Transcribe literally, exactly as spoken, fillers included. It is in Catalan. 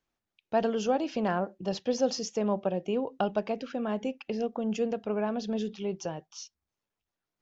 Per a l'usuari final, després del sistema operatiu, el paquet ofimàtic és el conjunt de programes més utilitzats.